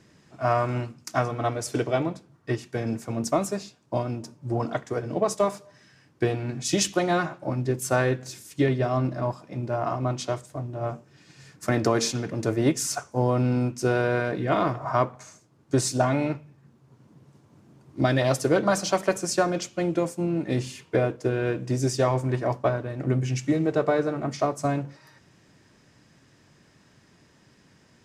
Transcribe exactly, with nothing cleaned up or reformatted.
Ähm, also mein Name ist Philipp Raimund, ich bin fünfundzwanzig und wohne aktuell in Oberstdorf, bin Skispringer und jetzt seit vier Jahren auch in der A-Mannschaft von, der, von den Deutschen mit unterwegs und äh, ja, habe bislang meine erste Weltmeisterschaft letztes Jahr mitspringen dürfen. Ich werde dieses Jahr hoffentlich auch bei den Olympischen Spielen mit dabei sein und am Start sein.